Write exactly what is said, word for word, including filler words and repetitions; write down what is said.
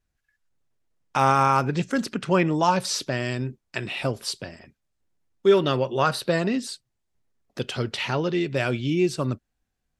Uh, the difference between lifespan and health span. We all know what lifespan is. The totality of our years on the